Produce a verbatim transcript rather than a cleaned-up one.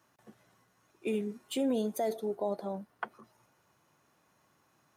与居民在做沟通